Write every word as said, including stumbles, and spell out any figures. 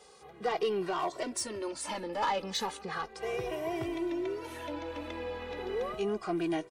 da Ingwer auch entzündungshemmende Eigenschaften hat. In Kombination